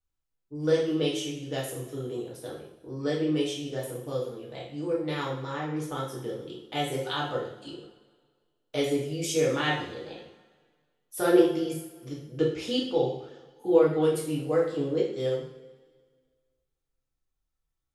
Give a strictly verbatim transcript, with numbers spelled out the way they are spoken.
Let me make sure you got some food in your stomach. Let me make sure you got some clothes on your back. You are now my responsibility, as if I birthed you, as if you share my D N A. So I need these the, the people who are going to be working with them